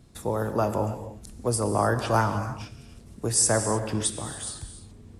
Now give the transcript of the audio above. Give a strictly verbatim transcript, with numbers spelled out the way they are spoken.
floor level was a large lounge with several juice bars.